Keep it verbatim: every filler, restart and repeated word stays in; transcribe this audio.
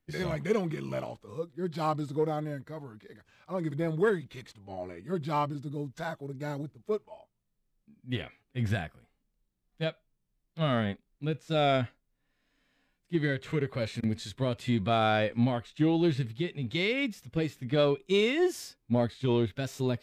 They like they don't get let off the hook. Your job is to go down there and cover a kick. I don't give a damn where he kicks the ball at. Your job is to go tackle the guy with the football. Yeah, exactly. Yep. All right. Let's uh, give you our Twitter question, which is brought to you by Mark's Jewelers. If you're getting engaged, the place to go is Mark's Jewelers. Best selection